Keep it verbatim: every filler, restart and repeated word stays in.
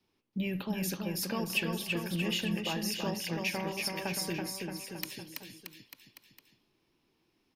New classical sculptures were commissioned by sculptor Charles Cassou.